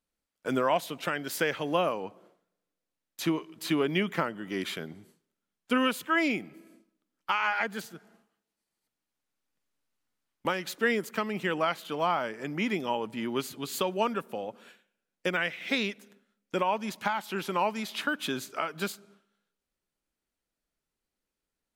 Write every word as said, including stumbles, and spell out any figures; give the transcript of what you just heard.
And they're also trying to say hello to, to a new congregation through a screen. I, I just, my experience coming here last July and meeting all of you was, was so wonderful. And I hate that all these pastors and all these churches uh, just,